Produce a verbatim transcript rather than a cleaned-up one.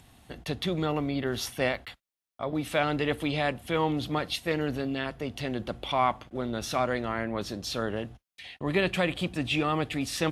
to two millimeters thick. Uh, we found that if we had films much thinner than that, they tended to pop when the soldering iron was inserted. And we're going to try to keep the geometry simple.